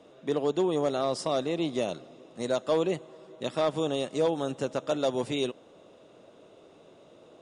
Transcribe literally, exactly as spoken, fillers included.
بالغدو والآصال رجال، إلى قوله يخافون يوما تتقلب فيه